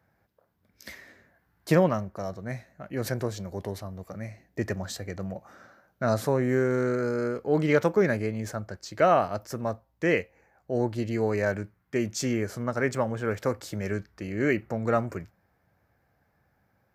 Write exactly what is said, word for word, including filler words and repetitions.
昨日なんかだとね、四千頭身の後藤さんとかね出てましたけども、だからそういう大喜利が得意な芸人さんたちが集まって大喜利をやるっていちい、その中で一番面白い人を決めるっていう一本グランプリ